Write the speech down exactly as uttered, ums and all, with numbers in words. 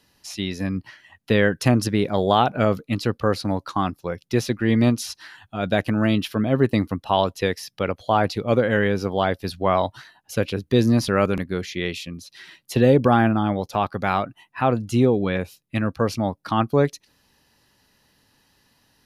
season, there tends to be a lot of interpersonal conflict, disagreements uh, that can range from everything from politics, but apply to other areas of life as well, such as business or other negotiations. Today, Brian and I will talk about how to deal with interpersonal conflict